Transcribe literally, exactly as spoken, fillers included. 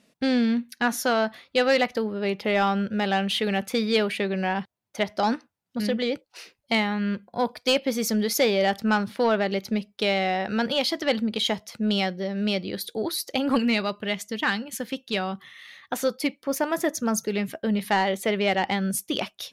Mm, alltså jag var ju lakto-vegetarian mellan tjugohundratio och tjugohundratretton. Måste mm. det blivit. Um, och det är precis som du säger att man får väldigt mycket, man ersätter väldigt mycket kött med, med just ost. En gång när jag var på restaurang så fick jag, alltså typ på samma sätt som man skulle ungefär servera en stek